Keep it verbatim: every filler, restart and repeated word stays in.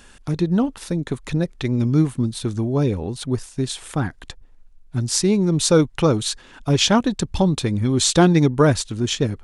I did not think of connecting the movements of the whales with this fact, and seeing them so close, I shouted to Ponting, who was standing abreast of the ship,